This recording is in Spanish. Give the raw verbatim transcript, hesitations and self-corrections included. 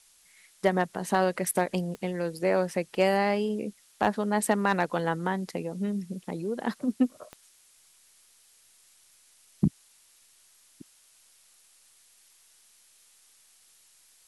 Ya me ha pasado que está en, en los dedos, se queda ahí, paso una semana con la mancha, y yo, "Mm, ayuda".